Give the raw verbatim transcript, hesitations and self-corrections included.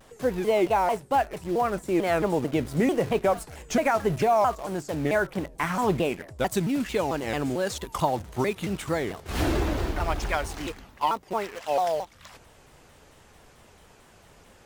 for today, guys, but if you want to see an animal that gives me the hiccups, check out the jaws on this American alligator. That's a new show on Animalist called Breaking Trail. I want you guys to be on point with all